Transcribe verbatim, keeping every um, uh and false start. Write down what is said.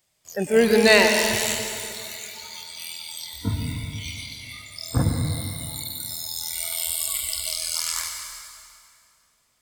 and through the neck.